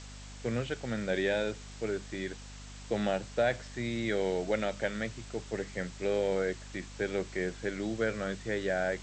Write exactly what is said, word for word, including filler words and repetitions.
¿Tú nos recomendarías, por decir, tomar taxi o, bueno, acá en México, por ejemplo, existe lo que es el Uber, no sé si allá